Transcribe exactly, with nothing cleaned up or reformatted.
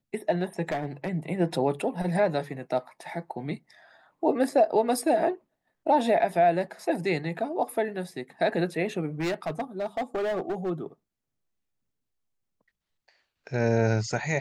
اسأل نفسك عن عند عند التوتر، هل هذا في نطاق التحكم؟ ومساء ومساء راجع أفعالك، صف ذهنك واغفر لنفسك، هكذا تعيش بيقظة لا خوف ولا وهدوء. آه صحيح.